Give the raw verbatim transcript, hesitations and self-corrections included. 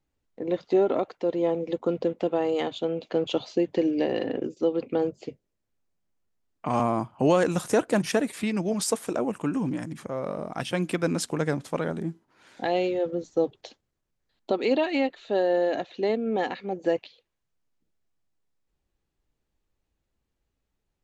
الاختيار اكتر يعني اللي كنت متابعيه عشان كان شخصية ال- الضابط منسي. اه، هو الاختيار كان شارك فيه نجوم الصف الاول كلهم يعني، فعشان كده الناس كلها كانت بتتفرج عليه. ايوه بالظبط. طب ايه رأيك في افلام احمد زكي؟